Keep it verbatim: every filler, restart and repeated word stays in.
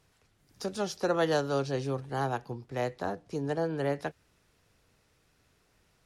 Tots els treballadors a jornada completa tindran dret a